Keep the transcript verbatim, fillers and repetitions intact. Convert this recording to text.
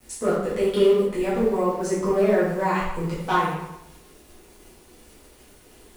spoke that they gained that the upper world was a glare of wrath and defiance.